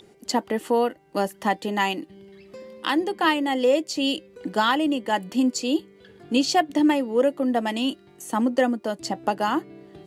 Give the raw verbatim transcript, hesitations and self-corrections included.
Chapter four verse thirty nine. అందుకాయన లేచి గాలిని గద్దించి నిశ్శబ్దమై ఊరకుండమని సముద్రముతో చెప్పగా